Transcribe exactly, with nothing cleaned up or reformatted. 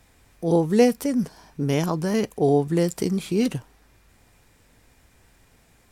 Ovletin, vi hadde ovletinkyr.